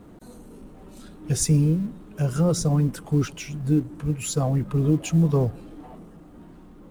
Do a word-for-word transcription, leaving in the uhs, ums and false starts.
Assim, a relação entre custos de produção e produtos mudou.